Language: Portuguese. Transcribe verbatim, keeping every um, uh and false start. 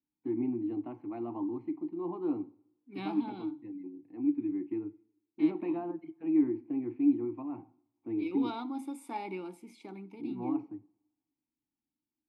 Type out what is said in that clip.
termina de jantar, você vai lavar a louça e continua rodando. Você uhum. sabe o que tá acontecendo ainda. É muito divertido. E é. a pegada de Stranger, Stranger Things, já ouviu falar? Stranger eu Things? Amo essa série, eu assisti ela inteirinha. Nossa.